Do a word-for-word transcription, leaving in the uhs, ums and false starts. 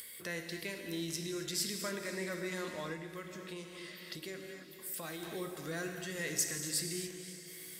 ठीक है इजीली। और जीसीडी फाइंड करने का वे हम ऑलरेडी पढ़ चुके हैं, ठीक है। फाइव और ट्वेल्व जो है इसका जीसीडी